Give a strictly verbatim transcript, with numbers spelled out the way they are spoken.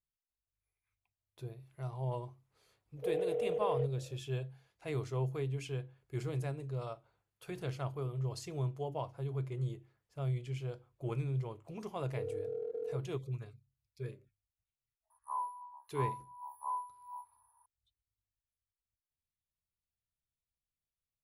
对，然后对那个电报那个，其实它有时候会就是，比如说你在那个推特上会有那种新闻播报，它就会给你相当于就是国内的那种公众号的感觉，它有这个功能。对对